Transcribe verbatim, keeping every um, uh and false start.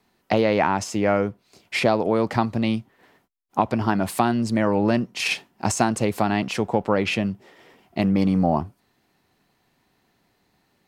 A A R C O, Shell Oil Company, Oppenheimer Funds, Merrill Lynch, Asante Financial Corporation, and many more.